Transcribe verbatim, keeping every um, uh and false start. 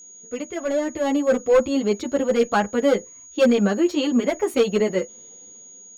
பிடித்த விளையாட்டு அணி ஒரு போட்டியில் வெற்றி பெறுவதை பார்ப்பது என்னை மகிழ்ச்சியில் மிதக்க செய்கிறது.